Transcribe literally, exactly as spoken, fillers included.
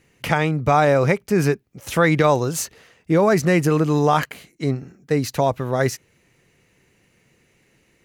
cane bale. Hector's at three dollars. He always needs a little luck in these type of races.